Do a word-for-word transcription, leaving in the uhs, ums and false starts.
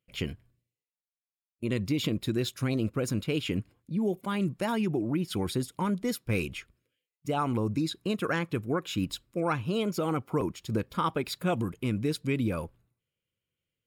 In addition to this training presentation, you will find valuable resources on this page. Download these interactive worksheets for a hands-on approach to the topics covered in this video.